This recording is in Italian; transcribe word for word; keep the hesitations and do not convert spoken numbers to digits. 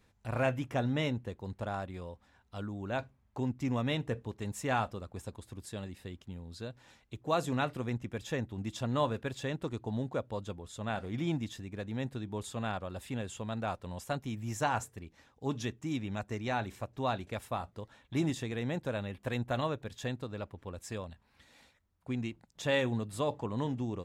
radicalmente contrario a Lula, continuamente potenziato da questa costruzione di fake news, e quasi un altro venti per cento, un diciannove per cento che comunque appoggia Bolsonaro. L'indice di gradimento di Bolsonaro alla fine del suo mandato, nonostante i disastri oggettivi, materiali, fattuali che ha fatto, l'indice di gradimento era nel trentanove per cento della popolazione. Quindi c'è uno zoccolo non duro